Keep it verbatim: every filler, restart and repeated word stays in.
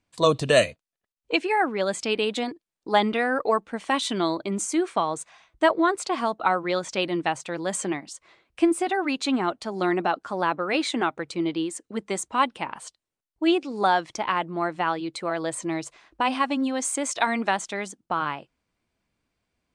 Flow today. If you're a real estate agent, lender, or professional in Sioux Falls that wants to help our real estate investor listeners, consider reaching out to learn about collaboration opportunities with this podcast. We'd love to add more value to our listeners by having you assist our investors buy,